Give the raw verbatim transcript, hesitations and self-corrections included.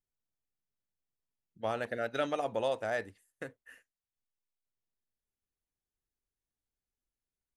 ما احنا كان عندنا ملعب بلاط عادي.